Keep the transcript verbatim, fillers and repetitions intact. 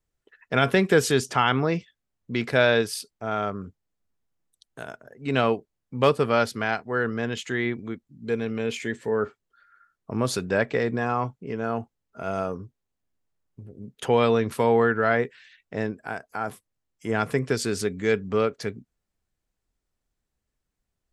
And I think this is timely because, um, uh, you know, both of us, Matt, we're in ministry. We've been in ministry for almost a decade now, you know, um, toiling forward. Right. And I, I, yeah, I think this is a good book to